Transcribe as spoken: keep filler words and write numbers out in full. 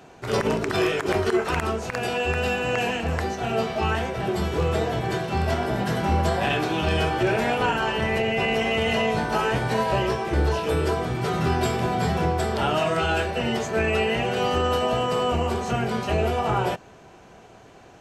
Don't play with your houses of white and gold, and live your life like you think you should. I'll ride these rails until I